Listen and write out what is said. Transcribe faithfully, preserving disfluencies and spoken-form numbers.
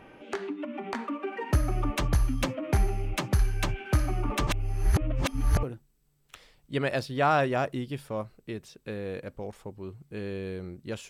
Jamen, altså, jeg, jeg er ikke for et øh, abortforbud. Øh, jeg synes